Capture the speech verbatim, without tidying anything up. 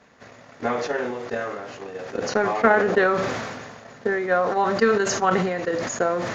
Now turn and look down, actually. That's what I'm trying to do. There you go. Well, I'm doing this one-handed, so...